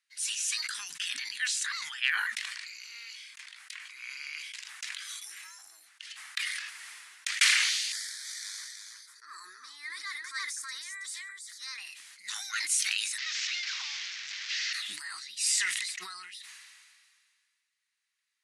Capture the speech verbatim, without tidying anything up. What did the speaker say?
See Sinkhole Kid in here somewhere. Oh man, I gotta climb stairs. Forget it. No one stays in the sinkhole. Lousy surface dwellers.